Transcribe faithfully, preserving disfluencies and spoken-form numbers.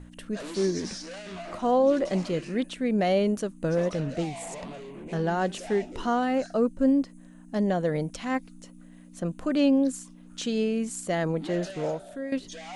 with food, cold and yet rich remains of bird and beast, a large fruit pie opened, another intact, some puddings, cheese, sandwiches, raw fruit,